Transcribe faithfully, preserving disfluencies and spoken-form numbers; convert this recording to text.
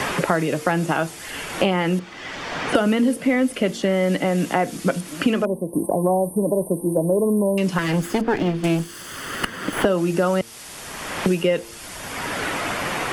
party at a friend's house. And so I'm in his parents' kitchen, and I, peanut butter cookies. I love peanut butter cookies. I made them a million times, super easy. So we go in, we get